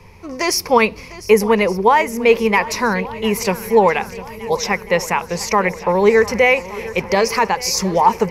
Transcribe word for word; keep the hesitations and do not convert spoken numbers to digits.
This point is when it was making that turn east of Florida. Well, check this out. This started earlier today. It does have that swath of